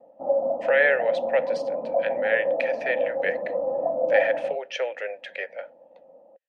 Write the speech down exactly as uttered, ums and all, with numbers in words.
Freyer was Protestant and married Käthe Lübeck. They had four children together.